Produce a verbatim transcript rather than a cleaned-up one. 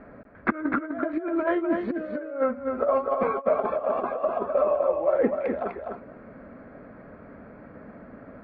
Congratulations! Oh, my God.